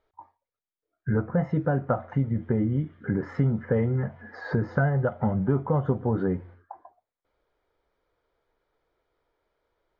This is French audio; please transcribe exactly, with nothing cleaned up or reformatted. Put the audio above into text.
Le principal parti du pays, le Sinn Féin, se scinde en deux camps opposés.